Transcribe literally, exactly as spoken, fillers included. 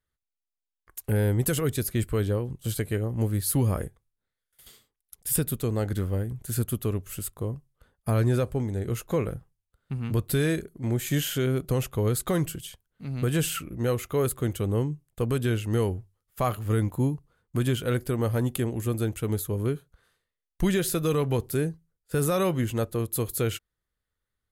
Yy, mi też ojciec kiedyś powiedział coś takiego, mówi, słuchaj, ty se tu to nagrywaj, ty se tu to rób wszystko, ale nie zapominaj o szkole, mhm. bo ty musisz tą szkołę skończyć. Mhm. Będziesz miał szkołę skończoną, to będziesz miał fach w ręku, będziesz elektromechanikiem urządzeń przemysłowych, pójdziesz se do roboty, se zarobisz na to, co chcesz